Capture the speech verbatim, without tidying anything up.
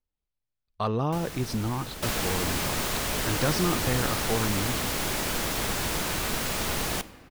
Allah is not a foreign God and does not bear a foreign name.